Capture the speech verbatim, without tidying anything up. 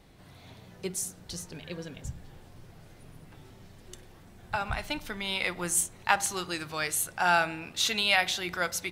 It's just, it was amazing. Um, I think for me, it was absolutely the voice. Um, Shani actually grew up speaking